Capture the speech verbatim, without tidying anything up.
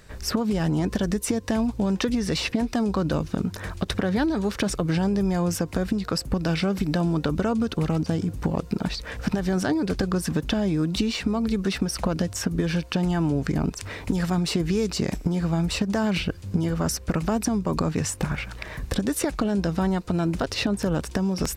Słowianie tradycję tę łączyli ze świętem godowym. Odprawiane wówczas obrzędy miały zapewnić gospodarzowi domu dobrobyt, urodzaj i płodność. W nawiązaniu do tego zwyczaju dziś moglibyśmy składać sobie życzenia mówiąc: niech wam się wiedzie, niech wam się darzy, niech was prowadzą bogowie starzy. Tradycja kolędowania ponad dwa tysiące lat temu została